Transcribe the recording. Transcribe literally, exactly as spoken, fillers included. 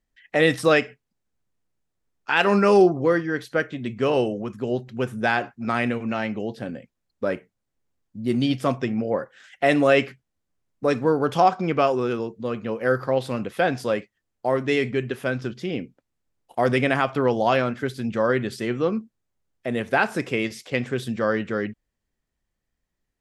And it's like, I don't know where you're expecting to go with goal with that nine oh nine goaltending. Like, you need something more. And like, like we're we're talking about like you know Erik Karlsson on defense. Like, are they a good defensive team? Are they going to have to rely on Tristan Jarry to save them? And if that's the case, can Tristan Jarry Jarry